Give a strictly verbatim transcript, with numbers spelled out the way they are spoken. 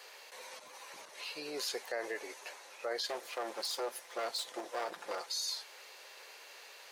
He is a candidate, rising from the serf class to R class.